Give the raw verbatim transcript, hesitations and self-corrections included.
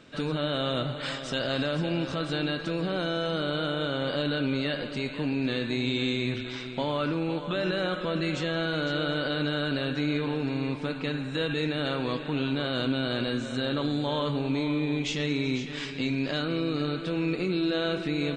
سألهم خزنتها ألم يأتكم نذير قالوا بلى قد جاءنا نذير فكذبنا وقلنا ما نزل الله من شيء إن أنتم إلا في